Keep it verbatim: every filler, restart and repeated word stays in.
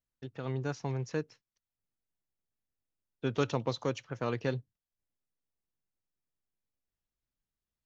Hyper Mida cent vingt-sept. De toi, tu en penses quoi? Tu préfères lequel?